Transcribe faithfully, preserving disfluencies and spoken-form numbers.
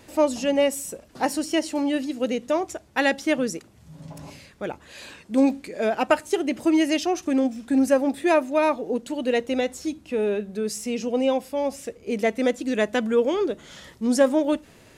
France Jeunesse, Association Mieux Vivre des Tentes à la Pierrezée. Voilà. Donc, euh, à partir des premiers échanges que nous, que nous avons pu avoir autour de la thématique euh, de ces journées enfance et de la thématique de la table ronde, nous avons retenu